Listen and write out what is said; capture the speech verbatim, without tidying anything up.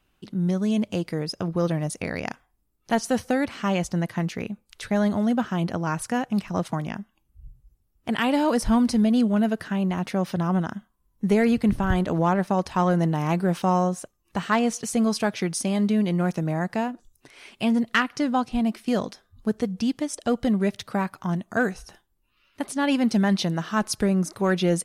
million acres of wilderness area. That's the third highest in the country, trailing only behind Alaska and California. And Idaho is home to many one-of-a-kind natural phenomena. There you can find a waterfall taller than Niagara Falls, the highest single-structured sand dune in North America, and an active volcanic field with the deepest open rift crack on Earth. That's not even to mention the hot springs, gorges,